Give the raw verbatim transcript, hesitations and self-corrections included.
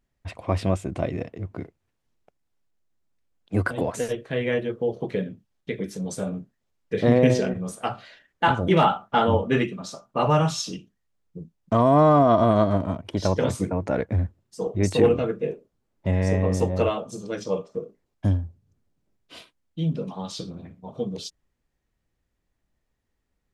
壊しますね、タイで。よく、よく壊す。大体海外旅行保険、結構いつもお世話になってるイメージありえます。あ、あ、そうだ。今、あの、うん。出てきました。ババラッシー。あーあー、あーあー、聞いたことある、聞いた知ってます？ことある。うん。そう、そこで YouTube。食べて、そこから、そこかえらずっと最初まで作る。ー、うん。インドの話もね、まあ、今度